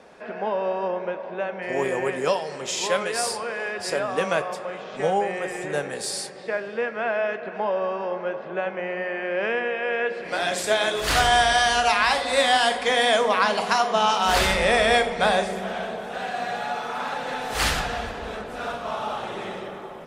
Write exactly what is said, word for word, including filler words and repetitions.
مو مثل مس خويا واليوم الشمس سلمت مو مثل مس سلمت مو مثل مس. مسا الخير عليك وعلى الحبايب.